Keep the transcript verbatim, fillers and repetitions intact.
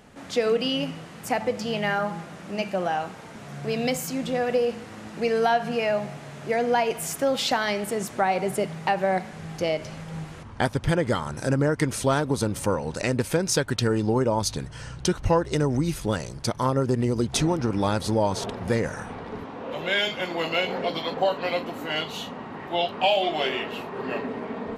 Jody Tepedino Nicolo. We miss you, Jody. We love you. Your light still shines as bright as it ever did. At the Pentagon, an American flag was unfurled, and Defense Secretary Lloyd Austin took part in a wreath laying to honor the nearly two hundred lives lost there. The men and women of the Department of Defense will always remember